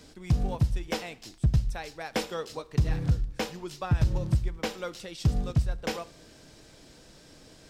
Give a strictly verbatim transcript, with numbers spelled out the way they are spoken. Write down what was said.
Three-fourths to your ankles. Tight wrap skirt, what could that hurt? You was buying books, giving flirtatious looks at the rough.